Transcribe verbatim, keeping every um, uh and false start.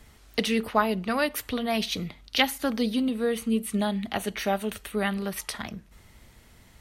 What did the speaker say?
It required no explanation, just that the universe needs none as it travels through endless time.